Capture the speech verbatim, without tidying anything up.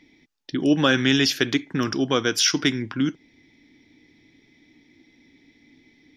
Die oben allmählich verdickten und oberwärts schuppigen Blüten